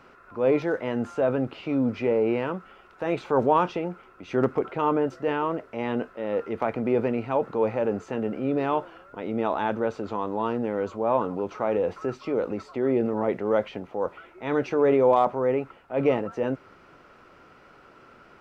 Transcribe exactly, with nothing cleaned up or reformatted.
Glazier N seven Q J M. Thanks for watching. Be sure to put comments down, and uh, if I can be of any help, go ahead and send an email. My email address is online there as well, and we'll try to assist you, or at least steer you in the right direction for amateur radio operating. Again, it's N